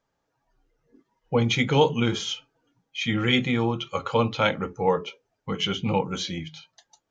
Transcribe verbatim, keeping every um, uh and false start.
When she got loose, she radioed a contact report, which was not received.